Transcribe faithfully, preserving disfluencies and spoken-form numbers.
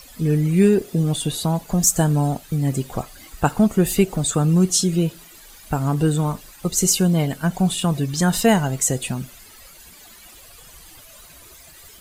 le lieu où on se sent constamment inadéquat. Par contre, le fait qu'on soit motivé par un besoin obsessionnel, inconscient de bien faire avec Saturne,